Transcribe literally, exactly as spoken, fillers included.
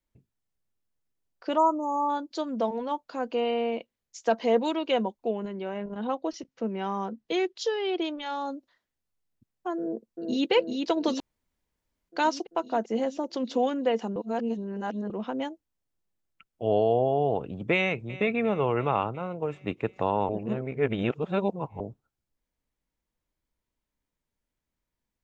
그러면 좀 넉넉하게 진짜 배부르게 먹고 오는 여행을 하고 싶으면 일 주일이면 한 이백 이 정도 가 숙박까지 해서 좀 좋은 데 잡는 으로 하면? 어, 이백, 이백이면 얼마 안 하는 걸 수도 있겠다. 왜냐면 이게 미국도 새거 같고.